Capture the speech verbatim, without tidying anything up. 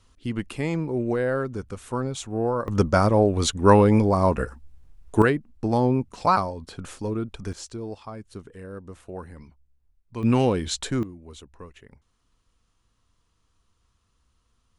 He became aware that the furnace roar of the battle was growing louder. Great blown clouds had floated to the still heights of air before him. The noise, too, was approaching.